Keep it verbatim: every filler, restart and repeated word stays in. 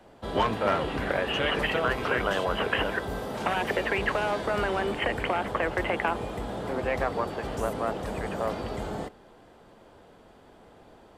one thousand. Crash sixty-nine, clear nine one six hundred. Alaska three twelve, runway one six, last clear for takeoff. Clear for takeoff, one six, left Alaska three twelve.